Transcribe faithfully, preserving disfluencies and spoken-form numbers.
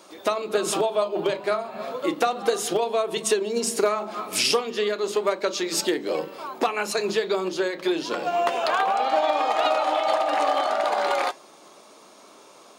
Tamte słowa Ubeka i tamte słowa wiceministra w rządzie Jarosława Kaczyńskiego, pana sędziego Andrzeja Kryże.